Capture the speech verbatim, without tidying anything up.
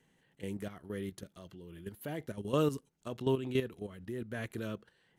and got ready to upload it. In fact, I was uploading it, or I did back it up